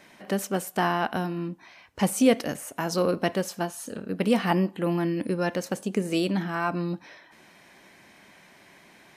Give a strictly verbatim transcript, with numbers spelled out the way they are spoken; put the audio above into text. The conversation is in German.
das, was da ähm, passiert ist. Also über das, was, über die Handlungen, über das, was die gesehen haben.